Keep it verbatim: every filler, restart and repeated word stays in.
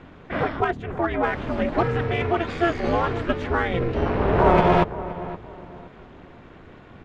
Quick question for you, actually. What does it mean when it says launch the train?